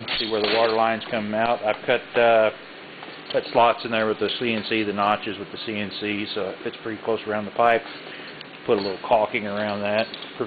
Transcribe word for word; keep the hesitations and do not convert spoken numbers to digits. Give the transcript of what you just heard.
See where the water line's coming out. I've cut uh, cut slots in there with the C N C, the notches with the C N C, so it fits pretty close around the pipe. Put a little caulking around that.